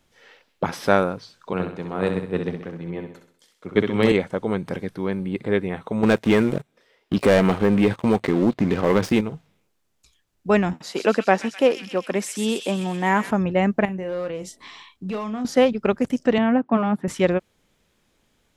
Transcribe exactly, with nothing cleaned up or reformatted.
pasadas con el tema del, del emprendimiento. Creo que tú me llegaste a comentar que tú vendías, que te tenías como una tienda y que además vendías como que útiles o algo así, ¿no? Bueno, sí, lo que pasa es que yo crecí en una familia de emprendedores. Yo no sé, yo creo que esta historia no la conoces, ¿cierto?